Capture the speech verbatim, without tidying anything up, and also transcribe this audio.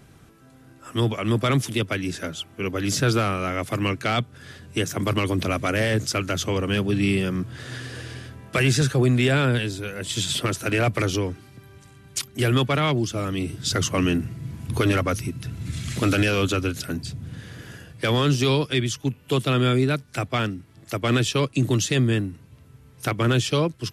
El meu, el meu pare em fotia pallisses, però pallisses d'agafar-me el cap i estampar-me contra la paret, saltar a sobre meu, vull dir... Em... Pallisses que avui en dia és, això estaria a la presó. I el meu pare va abusar de mi sexualment, quan jo era petit, quan tenia dotze o tretze anys. Llavors jo he viscut tota la meva vida tapant, tapant això inconscientment, tapant això doncs,